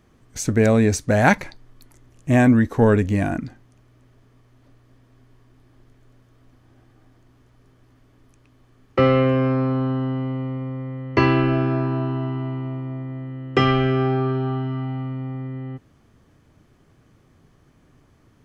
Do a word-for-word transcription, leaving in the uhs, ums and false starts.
Sibelius back and record again.